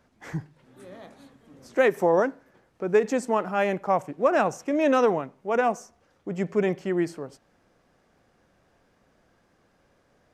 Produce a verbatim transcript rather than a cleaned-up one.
Yes. Straightforward. But they just want high-end coffee. What else? Give me another one. What else would you put in key resource?